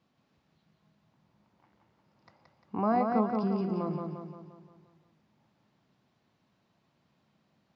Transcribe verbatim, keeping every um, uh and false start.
майкл киддман